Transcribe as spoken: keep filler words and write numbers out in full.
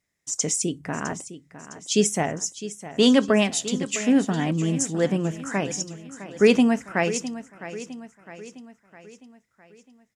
to seek God. She says, being a branch to the true vine means living with Christ, breathing with Christ,